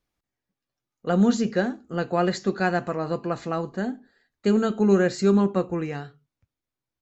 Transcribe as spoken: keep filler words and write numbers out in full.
La música, la qual és tocada per la doble flauta, té una coloració molt peculiar.